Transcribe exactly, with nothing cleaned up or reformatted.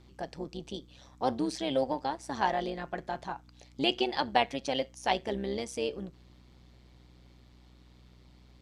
दिक्कत होती थी और दूसरे लोगों का सहारा लेना पड़ता था। लेकिन अब बैटरी चालित साइकिल मिलने से उन